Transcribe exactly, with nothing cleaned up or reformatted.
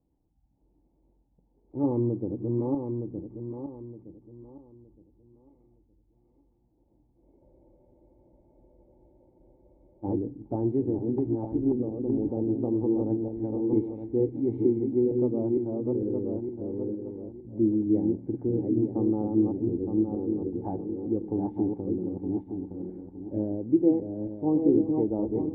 Anladım. Anladım. Anladım. Anladım. Yani bence de hiçbir yıllarda modern insan olarak geçmişte yaşayabileceği kadar değil yani. Sıkı insanlar, insanlar ters yapılmış insanlar. Bir de son kez bir şey daha söyleyeyim.